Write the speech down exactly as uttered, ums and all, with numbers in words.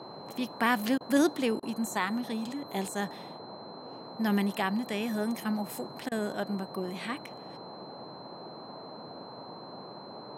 vi ikke bare vedblev i den samme rille. Altså, når man i gamle dage havde en grammofonplade, og den var gået i hak,